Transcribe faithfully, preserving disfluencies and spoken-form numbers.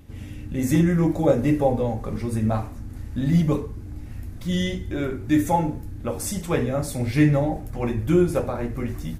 Les élus locaux indépendants, comme José Marthe, libres, qui euh, défendent leurs citoyens, sont gênants pour les deux appareils politiques